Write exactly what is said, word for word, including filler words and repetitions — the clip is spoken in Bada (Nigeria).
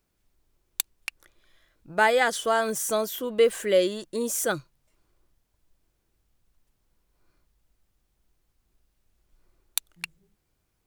Baya sua nsan su beflei nsan.